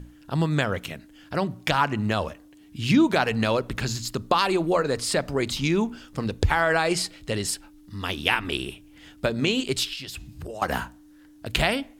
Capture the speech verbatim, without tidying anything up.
I'm American. I don't got to know it. You got to know it because it's the body of water that separates you from the paradise that is Miami. But me, it's just water. Okay?